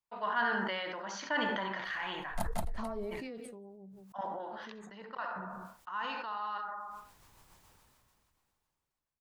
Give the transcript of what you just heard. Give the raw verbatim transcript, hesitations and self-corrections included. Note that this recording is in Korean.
거 하는데 너가 시간이 있다니까 다행이다. 다 얘기해줘. 어, 어. 내가 아이가